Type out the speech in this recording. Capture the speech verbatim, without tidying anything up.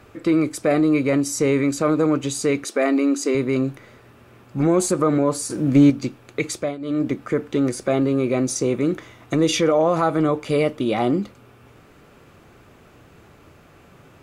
expanding again, saving. Some of them will just say expanding, saving. Most of them will be de expanding, decrypting, expanding again, saving. And they should all have an OK at the end.